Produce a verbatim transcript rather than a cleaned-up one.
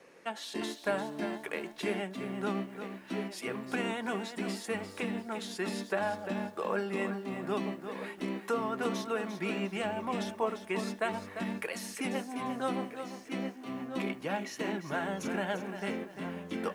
Se está creyendo, siempre nos dice que nos está doliendo y todos lo envidiamos porque está creciendo, que ya es el más grande.